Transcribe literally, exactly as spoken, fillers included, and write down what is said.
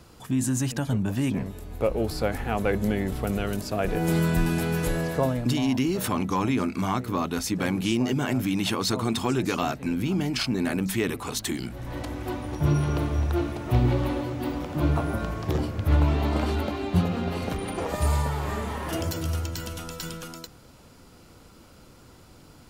wie sie sich darin bewegen. Die Idee von Golly und Mark war, dass sie beim Gehen immer ein wenig außer Kontrolle geraten, wie Menschen in einem Pferdekostüm.